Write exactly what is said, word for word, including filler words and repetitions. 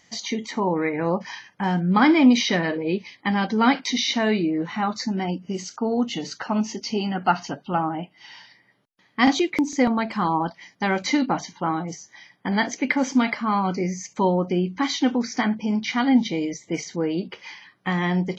tutorial. Um, my name is Shirley and I'd like to show you how to make this gorgeous concertina butterfly. As you can see on my card, there are two butterflies, and that's because my card is for the Fashionable Stampin' Challenges this week, and the